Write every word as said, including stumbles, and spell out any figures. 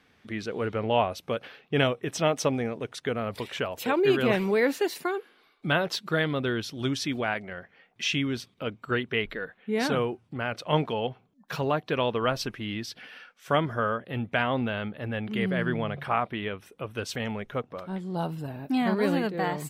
that would have been lost. But, you know, it's not something that looks good on a bookshelf. Tell it, me it really... again, where's this from? Matt's grandmother is Lucy Wagner. She was a great baker. Yeah. So Matt's uncle collected all the recipes from her and bound them and then gave mm. everyone a copy of, of this family cookbook. I love that. Yeah, I really those are the do. best.